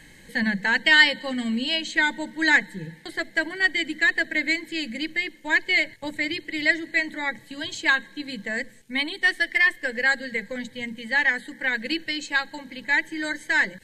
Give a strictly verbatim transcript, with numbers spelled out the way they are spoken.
Sănătatea economiei și a populației. O săptămână dedicată prevenției gripei poate oferi prilejul pentru acțiuni și activități menite să crească gradul de conștientizare asupra gripei și a complicațiilor sale.